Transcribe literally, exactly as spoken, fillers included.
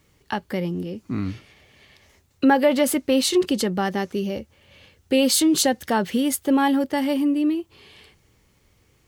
آپ کریں گے. مگر جیسے پیشنٹ کی جب بات آتی ہے، پیشنٹ شبد کا بھی استعمال ہوتا ہے ہندی میں.